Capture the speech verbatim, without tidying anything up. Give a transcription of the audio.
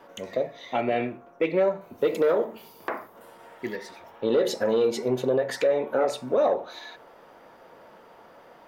Okay. And then Big Nil. Big Nil. He lives as well. He lives, and he's in for the next game as well.